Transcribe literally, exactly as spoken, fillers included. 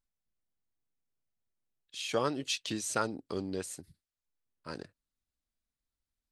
Şu an üç iki sen öndesin. Hani